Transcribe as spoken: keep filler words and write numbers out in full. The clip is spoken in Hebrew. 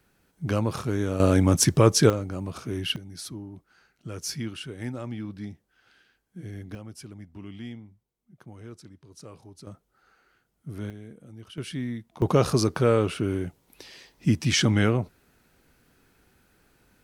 גם אחרי האמנציפציה, גם אחרי שניסו להצהיר שאין עם יהודי, גם אצל המתבוללים, כמו הרצל, היא פרצה החוצה. ואני חושב שהיא כל כך חזקה שהיא תישמר.